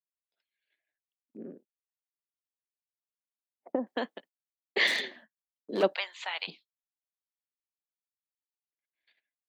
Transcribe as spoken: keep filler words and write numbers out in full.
Mm. Lo pensaré.